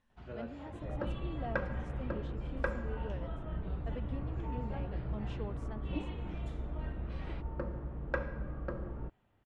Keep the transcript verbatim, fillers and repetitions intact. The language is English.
When he has successfully learned to distinguish a few single words, a beginning can be made on short sentences.